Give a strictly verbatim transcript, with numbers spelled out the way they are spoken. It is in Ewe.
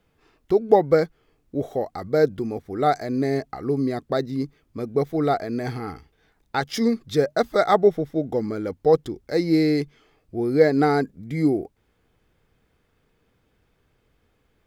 Togbɔ be woxɔ abe domeƒola ene alo miakpadzi megbeƒola ene hã, atsu dze eƒe aboƒoƒo gɔme le Porto eye wòɣe na Dio.